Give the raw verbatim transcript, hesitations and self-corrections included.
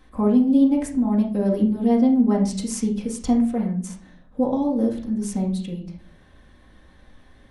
Accordingly, next morning early, Noureddin went to seek his ten friends, who all lived in the same street.